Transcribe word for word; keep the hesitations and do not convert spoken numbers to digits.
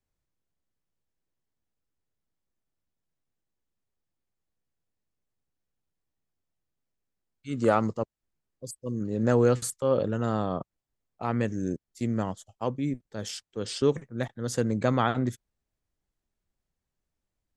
اكيد يا عم. طب اصلا ناوي يا اسطى ان انا اعمل تيم مع صحابي بتاع الش- بتوع الشغل، اللي احنا مثلا نتجمع عندي في